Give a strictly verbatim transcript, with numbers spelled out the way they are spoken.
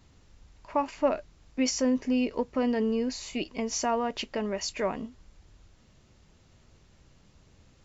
Crawford recently opened a new Sweet and Sour Chicken restaurant